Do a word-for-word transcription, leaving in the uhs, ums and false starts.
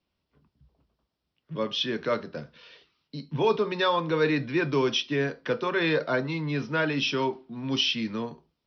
Вообще, как это? И вот у меня, он говорит, две дочки, которые, они не знали еще мужчину.